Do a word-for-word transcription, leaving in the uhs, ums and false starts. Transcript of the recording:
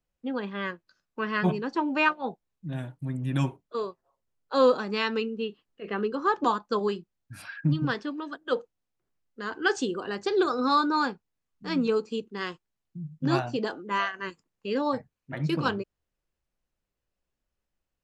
như ngoài hàng. Ngoài hàng thì Đục. nó trong veo. À, mình thì đục. Ừ. Ừ, ở nhà mình thì kể cả mình có hớt bọt rồi nhưng mà trông nó vẫn đục. Đó, nó chỉ gọi là chất lượng hơn thôi. Rất là nhiều thịt này, nước Và thì đậm đà này, thế thôi. bánh Chứ phở còn